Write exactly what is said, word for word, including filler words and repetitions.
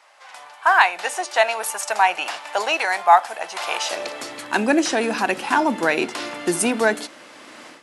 Hi, this is Jenny with System I D, the leader in barcode education. I'm going to show you how to calibrate the Zebra